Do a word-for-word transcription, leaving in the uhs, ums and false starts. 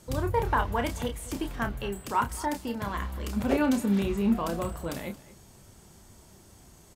A little bit about what it takes to become a rock star female athlete. I'm putting on this amazing volleyball clinic.